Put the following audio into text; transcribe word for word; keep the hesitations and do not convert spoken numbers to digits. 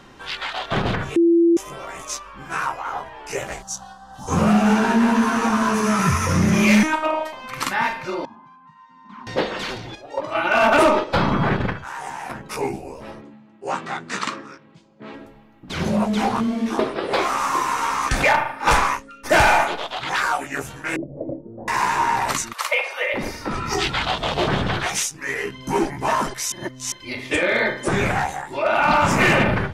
For it. Now I'll get it. Yeah! Not cool. Whoa! Cool. Waka. Now you've made ass. Take this. That's me, boombox. You sure? Yeah. Whoa!